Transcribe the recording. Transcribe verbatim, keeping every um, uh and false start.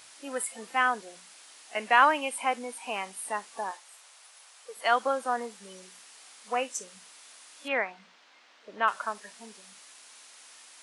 He was confounded, and bowing his head in his hands sat thus, his elbows on his knees, waiting, hearing, but not comprehending.